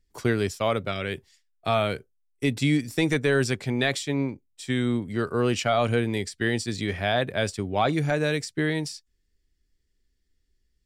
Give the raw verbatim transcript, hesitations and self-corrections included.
clearly thought about it. Uh, it. Do you think that there is a connection to your early childhood and the experiences you had as to why you had that experience?